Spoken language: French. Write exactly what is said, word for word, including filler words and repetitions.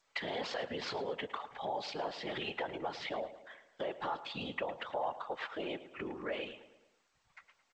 treize épisodes composent la série d'animation, répartie dans trois coffrets Blu-ray.